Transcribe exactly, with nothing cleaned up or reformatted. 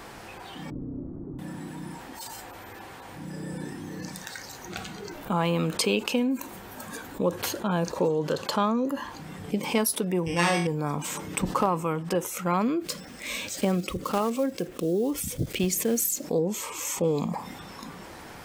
I am taking what I call the tongue. It has to be wide enough to cover the front and to cover the both pieces of foam.